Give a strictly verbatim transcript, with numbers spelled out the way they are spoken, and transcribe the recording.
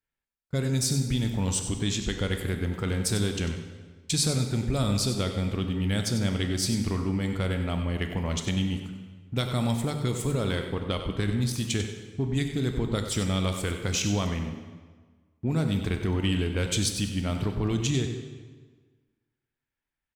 care ne sunt bine cunoscute și pe care credem că le înțelegem. Ce s-ar întâmpla însă dacă într-o dimineață ne-am regăsit într-o lume în care n-am mai recunoaște nimic? Dacă am aflat că, fără a le acorda puteri mistice, obiectele pot acționa la fel ca și oamenii. Una dintre teoriile de acest tip din antropologie